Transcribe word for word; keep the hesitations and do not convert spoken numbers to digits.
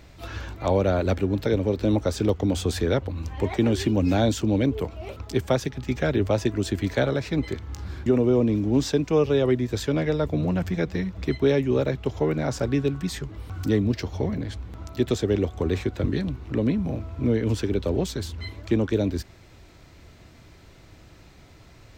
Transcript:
Ahora, la pregunta que nosotros tenemos que hacerlo como sociedad, ¿por qué no hicimos nada en su momento? Es fácil criticar, es fácil crucificar a la gente. Yo no veo ningún centro de rehabilitación acá en la comuna, fíjate, que pueda ayudar a estos jóvenes a salir del vicio. Y hay muchos jóvenes. Y esto se ve en los colegios también, lo mismo, no es un secreto a voces, que no quieran decir.